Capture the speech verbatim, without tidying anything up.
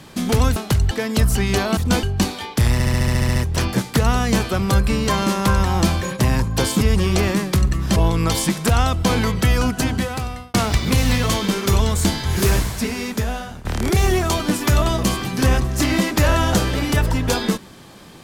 Любовь, конец и явно. Это какая-то магия. Это снение. Он навсегда полюбил тебя. Миллионы роз для тебя. Миллионы звезд для тебя. Я в тебя влюблен.